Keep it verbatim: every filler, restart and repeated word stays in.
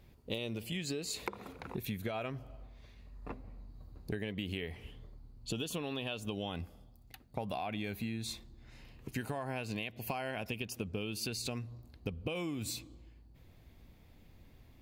And the fuses, if you've got them, they're gonna be here. So this one only has the one, called the audio fuse. If your car has an amplifier, I think it's the Bose system. The Bose